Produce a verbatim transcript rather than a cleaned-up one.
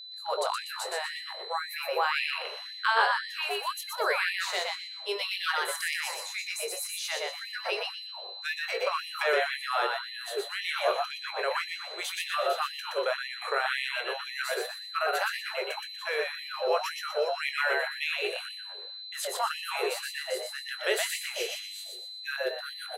caught title Roe v. Wade. Uh, Katie, what's the reaction in the United States to this decision? Everyone's very united. This was really hard. You know, we, we spent a lot of time talking about Ukraine and all the rest, but I tell you, when you compare watching ordinary American media, it's quite obvious that it's the domestic issues that